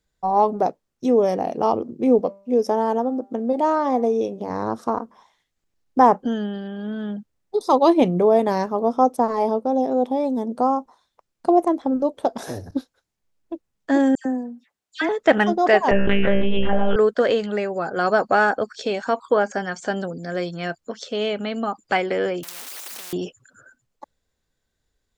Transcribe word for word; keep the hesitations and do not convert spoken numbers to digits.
ลองแบบอยู่หลายๆรอบอยู่แบบอยู่จะนานแล้วมันแบบมันไม่ได้อะไรอย่างเงี้ยค่ะแบบอืมเขาก็เห็นด้วยนะเขาก็เข้าใจเขาก็เลยเออถ้าอย่างนั้นก็ก็ไปทำทำลูกเถอะ เออเอ๊ะแต่มันเขาก็แต่แต่แบบเรารู้ตัวเองเร็วอะแล้วแบบว่าโอเคครอบครัวสนับสนุนอะไรอย่างเงี้ยแบบโอเคไม่เหมาะไปเลย